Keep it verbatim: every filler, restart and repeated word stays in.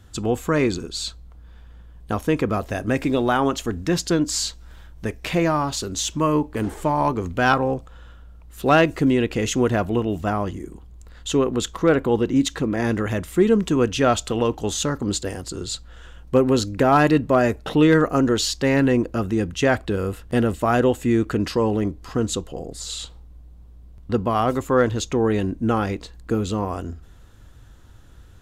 phrases. Now think about that, making allowance for distance, the chaos and smoke and fog of battle. Flag communication would have little value. So it was critical that each commander had freedom to adjust to local circumstances, but was guided by a clear understanding of the objective and a vital few controlling principles. The biographer and historian Knight goes on.